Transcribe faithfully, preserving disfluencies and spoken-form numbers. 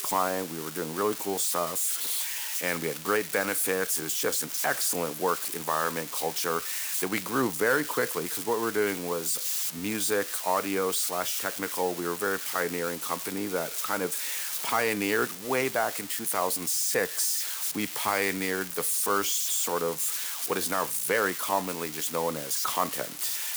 client. We were doing really cool stuff, and we had great benefits. It was just an excellent work environment, culture, that we grew very quickly, because what we were doing was music, audio slash technical. We were a very pioneering company that kind of pioneered way back in two thousand six. We pioneered the first sort of what is now very commonly just known as content.